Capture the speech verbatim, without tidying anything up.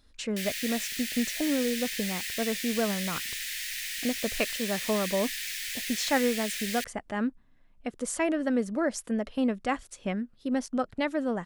pictures that he must be continually looking at, whether he will or not. And if the pictures are horrible, if he shudders as he looks at them, if the sight of them is worse than the pain of death to him, he must look nevertheless.